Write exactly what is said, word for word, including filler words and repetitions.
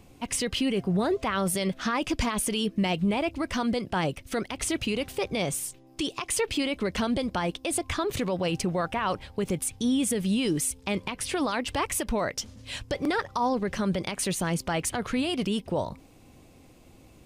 Exerputic one thousand high-capacity magnetic recumbent bike from Exerputic Fitness. The Exerputic recumbent bike is a comfortable way to work out with its ease of use and extra-large back support. But not all recumbent exercise bikes are created equal.